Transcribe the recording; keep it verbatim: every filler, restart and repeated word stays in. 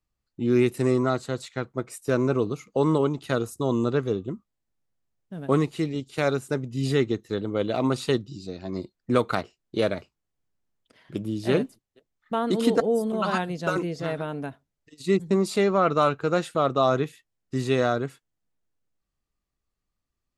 Yu yeteneğini açığa çıkartmak isteyenler olur. on ile on iki arasında onlara verelim. Evet. on iki ile iki arasında bir D J getirelim böyle ama şey D J hani lokal, yerel bir D J. Evet. Ben onu ikiden onu sonra ayarlayacağım hafiften D J bende. D J Hı hı. senin şey vardı arkadaş vardı Arif. D J Arif.